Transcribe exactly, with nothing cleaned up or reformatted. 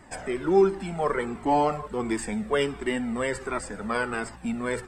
El último rincón donde se encuentren nuestras hermanas y nuestros